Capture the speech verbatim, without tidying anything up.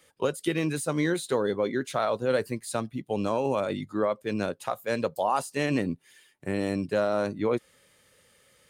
let's get into some of your story about your childhood. I think some people know uh, you grew up in the tough end of Boston, and and uh, you always